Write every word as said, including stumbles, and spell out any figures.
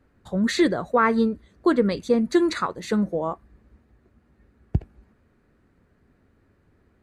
同事的花音，过着每天争吵的生活。